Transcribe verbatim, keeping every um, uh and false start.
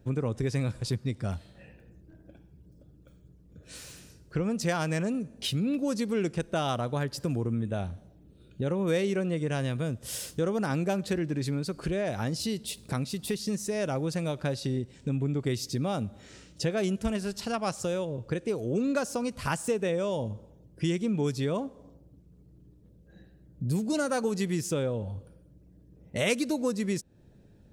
분들은 어떻게 생각하십니까? 그러면 제 아내는 김고집을 넣겠다라고 할지도 모릅니다. 여러분 왜 이런 얘기를 하냐면 여러분 안강채를 들으시면서 그래 안씨 강씨 최신 쎄라고 생각하시는 분도 계시지만 제가 인터넷에서 찾아봤어요. 그랬더니 온갖 성이 다 세대요. 그 얘기는 뭐지요? 누구나 다 고집이 있어요. 애기도 고집이 있어요.